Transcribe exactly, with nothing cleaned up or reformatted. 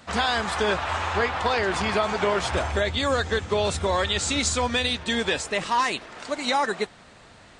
Times to great players, he's on the doorstep. Greg, you're a good goal scorer, and you see so many do this. They hide. Look at Jágr get